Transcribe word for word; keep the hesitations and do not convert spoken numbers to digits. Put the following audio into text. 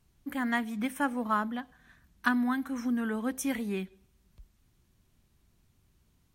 Donc un avis défavorable, à moins que vous ne le retiriez.